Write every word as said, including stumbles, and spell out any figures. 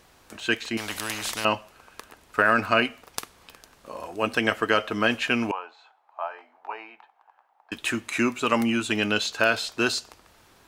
sixteen degrees now Fahrenheit. Uh, one thing I forgot to mention was I weighed the two cubes that I'm using in this test. This